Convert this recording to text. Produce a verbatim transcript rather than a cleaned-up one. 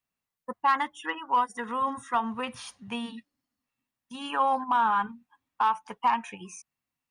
The pantry was the room from which the yeoman of the pantries